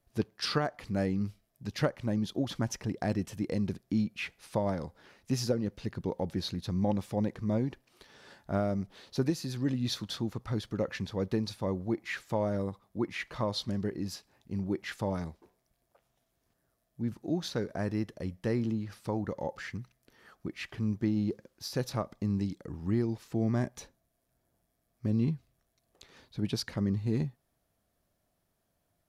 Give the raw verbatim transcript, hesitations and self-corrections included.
the track name, the track name is automatically added to the end of each file. This is only applicable, obviously, to monophonic mode. Um, so this is a really useful tool for post-production to identify which file, which cast member is in which file. We've also added a daily folder option, which can be set up in the Reel Format menu. So we just come in here